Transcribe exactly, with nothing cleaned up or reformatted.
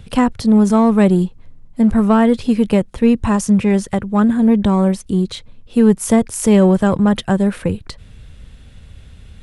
The captain was all ready, and provided he could get three passengers at one hundred dollars each, he would set sail without much other freight.